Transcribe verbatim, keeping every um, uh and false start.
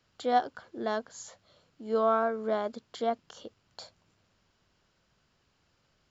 Jack likes your red jacket.